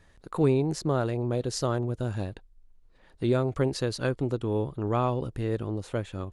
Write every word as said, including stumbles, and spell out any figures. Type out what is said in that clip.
The queen, smiling, made a sign with her head. The young princess opened the door, and Raoul appeared on the threshold.